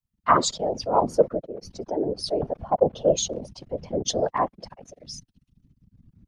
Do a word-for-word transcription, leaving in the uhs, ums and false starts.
Ashcans were also produced to demonstrate the publications to potential advertisers.